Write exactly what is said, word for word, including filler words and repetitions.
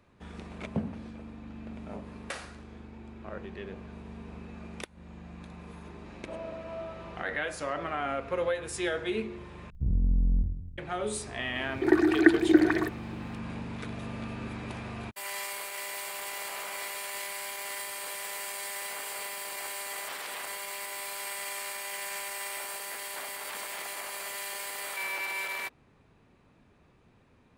Oh, already did it. Alright guys, so I'm gonna put away the C R V hose and get to extracting.